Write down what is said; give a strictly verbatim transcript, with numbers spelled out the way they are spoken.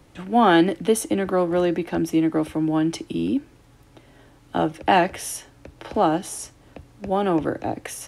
one, this integral really becomes the integral from one to e of x plus one over x.